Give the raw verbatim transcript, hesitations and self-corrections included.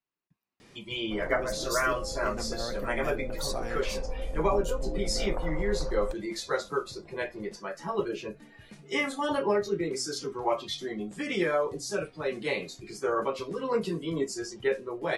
T V, I've got my surround sound system, and I got my big comfy cushions. And while I built a P C a few years ago for the express purpose of connecting it to my television, it was wound up largely being a system for watching streaming video instead of playing games, because there are a bunch of little inconveniences that get in the way